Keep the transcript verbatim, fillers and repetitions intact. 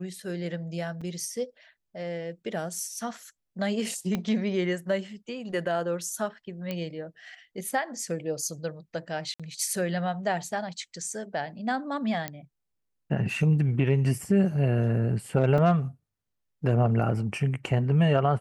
söylerim diyen birisi e, biraz saf, naif gibi geliyor. Naif değil de daha doğrusu saf gibime geliyor. E, sen de söylüyorsundur mutlaka, şimdi hiç söylemem dersen açıkçası ben inanmam yani. Yani şimdi birincisi eee, söylemem demem lazım. Çünkü kendime yalan